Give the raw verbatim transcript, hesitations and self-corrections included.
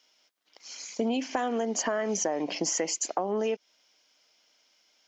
The Newfoundland time zone consists only of